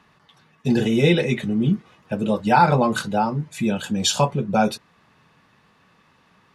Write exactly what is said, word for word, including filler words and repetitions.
In de reële economie hebben we dat jarenlang gedaan via een gemeenschappelijk buitenlandbeleid.